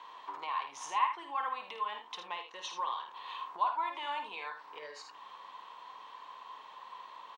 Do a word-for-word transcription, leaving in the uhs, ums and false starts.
Now, exactly what are we doing to make this run? What we're doing here is